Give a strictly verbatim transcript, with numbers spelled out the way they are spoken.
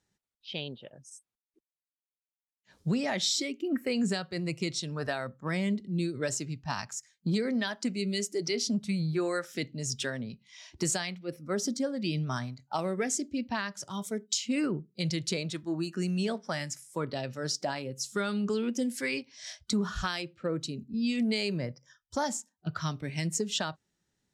changes. We are shaking things up in the kitchen with our brand new recipe packs. Your not to be missed addition to your fitness journey. Designed with versatility in mind, our recipe packs offer two interchangeable weekly meal plans for diverse diets, from gluten-free to high protein, you name it. Plus, a comprehensive shopping